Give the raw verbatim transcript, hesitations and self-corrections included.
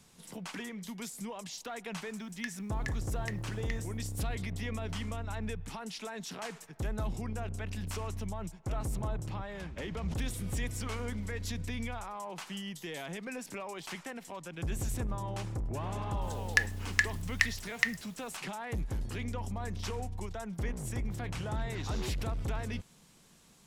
Problem, du bist nur am Steigern, wenn du diesen Markus einbläst. Und ich zeige dir mal, wie man eine Punchline schreibt, denn nach hundert Battles sollte man das mal peilen. Ey, beim Dissen zählst du irgendwelche Dinge auf, wie der Himmel ist blau, ich fick deine Frau, deine Diss ist im Auf. Wow, doch wirklich treffen tut das kein. Bring doch mal einen Joke oder einen witzigen Vergleich, anstatt deine